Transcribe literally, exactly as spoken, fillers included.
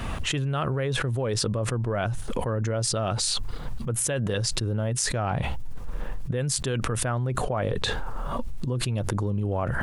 She did not raise her voice above her breath or address us, but said this to the night sky, then stood profoundly quiet, looking at the gloomy water.